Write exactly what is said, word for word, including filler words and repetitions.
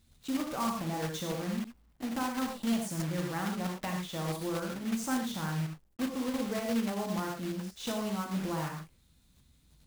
She looked often at her children, and thought how handsome their round-up back shells were in the sunshine, with the little red and yellow markings showing on the black.